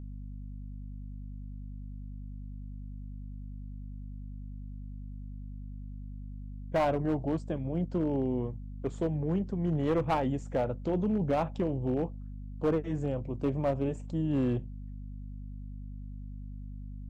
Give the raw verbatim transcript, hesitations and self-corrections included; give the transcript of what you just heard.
Cara, o meu gosto é muito. Eu sou muito mineiro raiz, cara. Todo lugar que eu vou, por exemplo, teve uma vez que